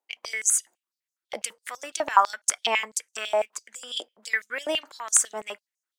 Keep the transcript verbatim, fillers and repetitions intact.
is fully developed, and it they they're really impulsive, and they